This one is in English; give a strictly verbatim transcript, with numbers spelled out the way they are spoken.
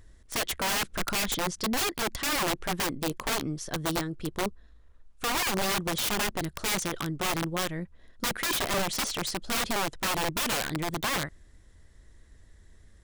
Such grave precautions did not entirely prevent the acquaintance of the young people, for while Maud was shut up in a closet on bread and water, Lucretia and her sister supplied him with bread and butter under the door.